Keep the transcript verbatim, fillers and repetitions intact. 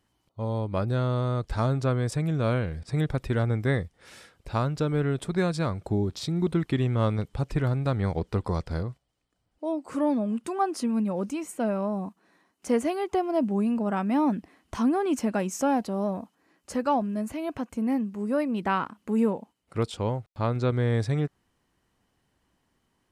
어, 만약 다한자매 생일날 생일 파티를 하는데 다한자매를 초대하지 않고 친구들끼리만 파티를 한다면 어떨 것 같아요? 어, 그런 엉뚱한 질문이 어디 있어요. 제 생일 때문에 모인 거라면 당연히 제가 있어야죠. 제가 없는 생일 파티는 무효입니다. 무효. 그렇죠. 다한자매 생일